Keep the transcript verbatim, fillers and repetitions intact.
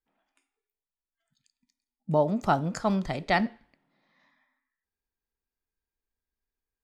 Bổn phận không thể tránh.